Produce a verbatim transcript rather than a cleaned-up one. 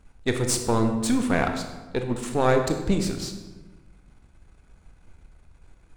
If it spun too fast, it would fly to pieces.